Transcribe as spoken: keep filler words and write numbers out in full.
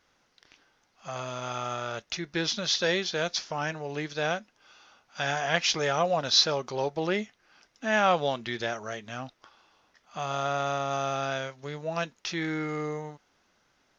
Uh, two business days, that's fine. We'll leave that. Uh, actually, I want to sell globally. Nah, I won't do that right now. Uh, we want to